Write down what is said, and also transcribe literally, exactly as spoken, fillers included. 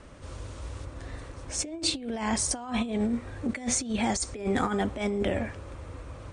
Since you last saw him, Gussie has been on a bender.